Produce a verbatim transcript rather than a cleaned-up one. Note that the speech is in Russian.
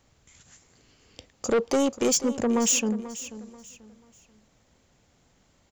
крутые песни про машин